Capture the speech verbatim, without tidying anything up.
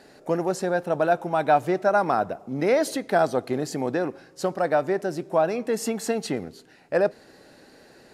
quando você vai trabalhar com uma gaveta aramada. Neste caso aqui, nesse modelo, são para gavetas de quarenta e cinco centímetros. Ela é